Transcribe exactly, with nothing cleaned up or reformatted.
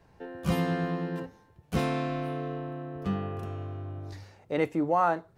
And if you want,